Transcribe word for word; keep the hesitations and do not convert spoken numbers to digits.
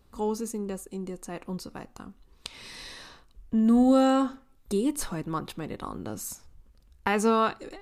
Großes in, das, in der Zeit und so weiter. Nur geht's halt manchmal nicht anders. Also